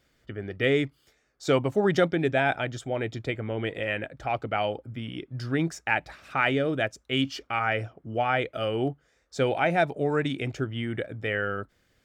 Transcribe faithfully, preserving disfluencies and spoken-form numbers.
in the day. So before we jump into that, I just wanted to take a moment and talk about the drinks at Hiyo. That's H I Y O. So I have already interviewed their